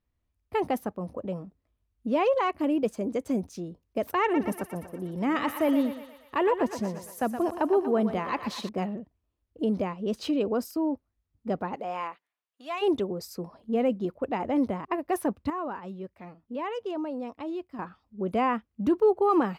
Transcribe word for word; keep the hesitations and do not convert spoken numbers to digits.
kan kasafin kuɗin. Ya yi la'akari da canje-canje ga tsarin kasafin kuɗi na asali a lokacin sabbin abubuwan da aka shigar, inda ya cire wasu gaba ɗaya, yayin da wasu ya rage kuɗaɗen da aka kasafta wa ayyukan. Ya rage manyan ayyuka guda dubu goma